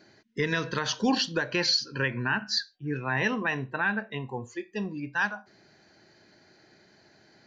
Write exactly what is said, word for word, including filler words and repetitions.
En el transcurs d'aquests regnats, Israel va entrar en conflicte militar amb Aràbia.